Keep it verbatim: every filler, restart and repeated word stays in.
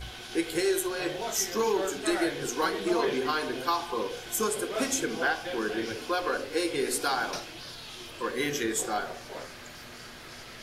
Ikeizue strove to dig in his right heel behind Akafo so as to pitch him backward in a clever Ege style, or A J style.